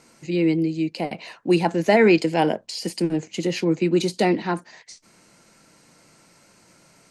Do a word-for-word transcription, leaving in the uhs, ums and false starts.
review in the U K. We have a very developed system of judicial review. We just don't have